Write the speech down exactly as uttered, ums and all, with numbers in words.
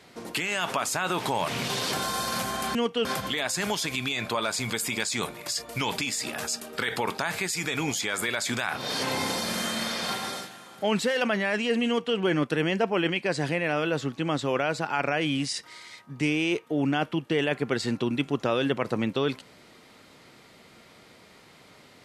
¿Qué ha pasado con...? Le hacemos seguimiento a las investigaciones, noticias, reportajes y denuncias de la ciudad. once de la mañana, diez minutos. Bueno, tremenda polémica se ha generado en las últimas horas a raíz de una tutela que presentó un diputado del departamento del